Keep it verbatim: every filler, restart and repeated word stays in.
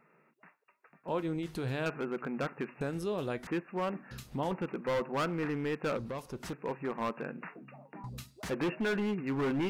All you need to have is a conductive sensor like this one, mounted about one millimeter above the tip of your hard end. Additionally, you will need